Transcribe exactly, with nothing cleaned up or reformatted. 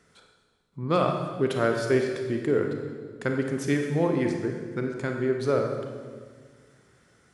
Mirth, which I have stated to be good, can be conceived more easily than it can be observed.